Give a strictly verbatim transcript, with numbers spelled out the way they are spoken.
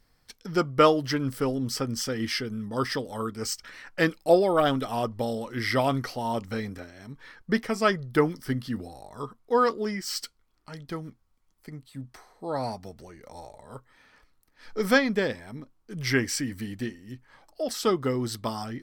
The Belgian film sensation, martial artist, and all-around oddball Jean-Claude Van Damme, because I don't think you are, or at least, I don't think you probably are. Van Damme, J C V D, also goes by